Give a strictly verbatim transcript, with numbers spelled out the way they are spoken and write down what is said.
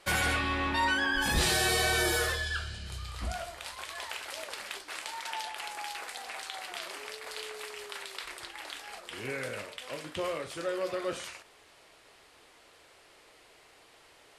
Yeah, on guitar, Shiraiwa Takashi.